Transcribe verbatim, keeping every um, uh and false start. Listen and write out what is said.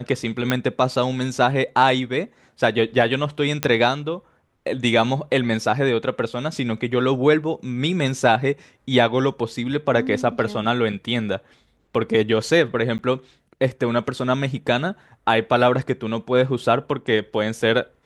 que simplemente pasa un mensaje A y B. O sea, yo, ya yo no estoy entregando, eh, digamos, el mensaje de otra persona, sino que yo lo vuelvo mi mensaje y hago lo posible para que esa Mm, ya. persona lo entienda. Porque yo sé, por ejemplo, este, una persona mexicana, hay palabras que tú no puedes usar porque pueden ser